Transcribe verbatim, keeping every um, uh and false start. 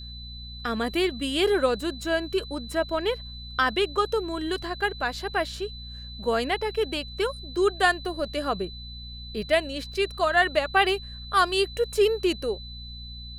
আমাদের বিয়ের রজতজয়ন্তী উদযাপনের আবেগগত মূল্য থাকার পাশাপাশি গয়নাটাকে দেখতেও দুর্দান্ত হতে হবে, এটা নিশ্চিত করার ব্যাপারে আমি একটু চিন্তিত।